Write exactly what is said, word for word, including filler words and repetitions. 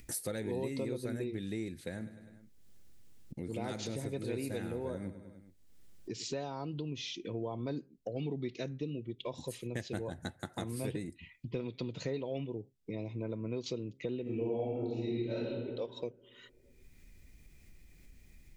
بس طالع وهو بالليل طالع يوصل هناك بالليل. بالليل، فاهم؟ ويكون عدى بالعكس في مثلا حاجات اتناشر غريبة اللي ساعة، هو فاهم؟ الساعة عنده مش هو عمال عمره بيتقدم وبيتأخر في نفس الوقت. عمال حرفيا. انت انت متخيل عمره؟ يعني احنا لما نوصل نتكلم اللي هو عمره زي بيتقدم وبيتأخر.